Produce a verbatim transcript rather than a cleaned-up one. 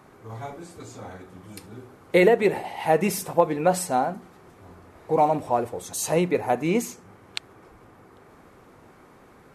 O hədis də sahihdir, düzdür. Elə bir hədis tapa bilməzsən, Qurana müxalif olsun. Səhih bir hədis